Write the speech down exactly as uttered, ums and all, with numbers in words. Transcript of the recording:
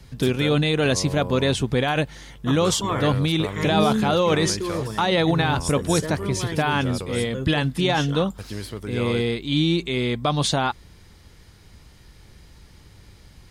Y Río Negro la cifra podría superar los dos mil trabajadores. Hay algunas propuestas que se están eh, planteando eh, y eh, vamos a